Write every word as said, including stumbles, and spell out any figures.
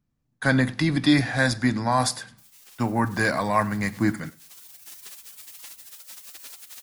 Connectivity has been lost toward the alarming equipment.